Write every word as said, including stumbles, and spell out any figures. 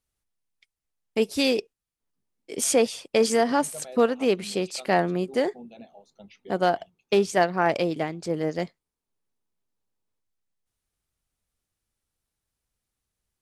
Peki şey ejderha sporu diye bir şey çıkar mıydı? Ya da ejderha eğlenceleri.